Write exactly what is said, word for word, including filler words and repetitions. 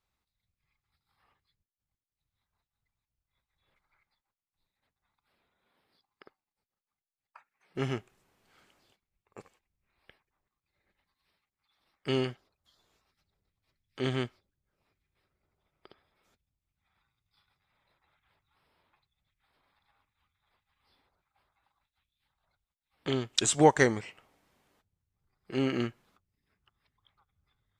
مهم. مم. مهم. مم. اسبوع كامل. مم.